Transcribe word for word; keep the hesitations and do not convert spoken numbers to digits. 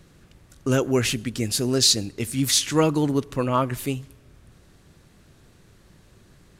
let worship begin. So listen, if you've struggled with pornography,